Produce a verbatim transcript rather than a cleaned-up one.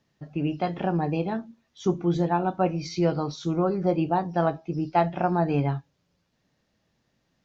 L'activitat ramadera suposarà l'aparició del soroll derivat de l'activitat ramadera.